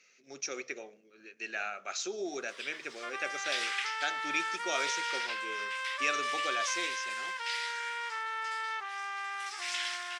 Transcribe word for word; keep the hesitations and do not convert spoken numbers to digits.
mucho, viste, con, de, de la basura también, viste, porque esta cosa de tan turístico a veces como que pierde un poco la esencia, ¿no?